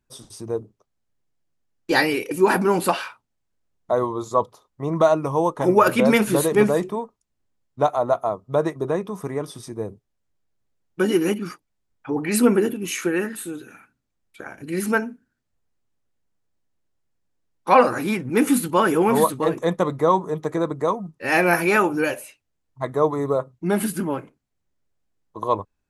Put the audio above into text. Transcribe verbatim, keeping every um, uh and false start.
سوسيداد. يعني في واحد منهم صح. ايوه بالظبط. مين بقى اللي هو هو كان اكيد باد- ممفيس بادئ ممفيس. بدايته؟ لا لا، بادئ بدايته في ريال سوسيداد. بدأ بدايته. هو جريزمان بدايته مش في ريال سوس- مش عارف. جريزمان. غلط اكيد، ممفيس ديباي، هو ممفيس هو انت ديباي. انت بتجاوب، انت كده بتجاوب. انا هجاوب دلوقتي. هتجاوب ايه بقى؟ ممفيس ديباي. غلط.